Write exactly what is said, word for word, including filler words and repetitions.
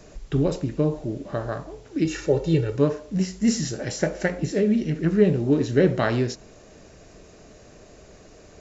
towards people who are age forty and above. This this is a accept fact. It's every everywhere in the world is very biased.